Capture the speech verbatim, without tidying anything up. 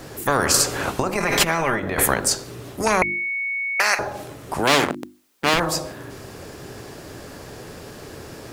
First, look at the calorie difference. Whoa! Gross. Carbs.